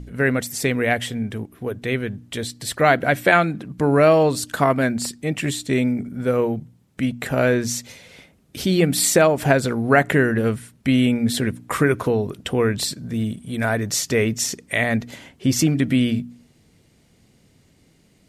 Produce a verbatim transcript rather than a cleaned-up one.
very much the same reaction to what David just described. I found Burrell's comments interesting, though, because he himself has a record of being sort of critical towards the United States, and he seemed to be